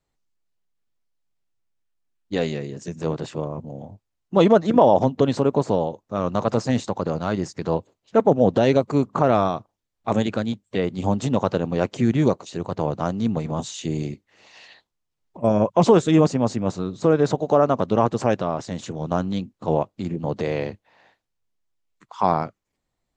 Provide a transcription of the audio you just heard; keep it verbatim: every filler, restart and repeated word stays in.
いやいやいや、全然私はもう、まあ今、今は本当にそれこそ、あの中田選手とかではないですけど、やっぱもう大学からアメリカに行って日本人の方でも野球留学してる方は何人もいますし、あ、あ、そうです、います、います、います。それでそこからなんかドラフトされた選手も何人かはいるので、はい。